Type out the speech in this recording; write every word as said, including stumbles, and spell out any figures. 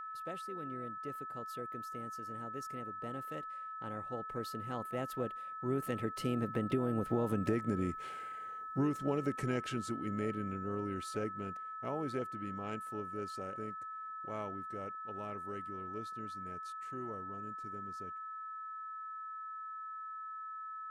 especially when you're in difficult circumstances, and how this can have a benefit on our whole person health. That's what Ruth and her team have been doing with Woven Dignity. Ruth, one of the connections that we made in an earlier segment, I always have to be mindful of this. I think, wow, we've got a lot of regular listeners, and that's true. I run into them as I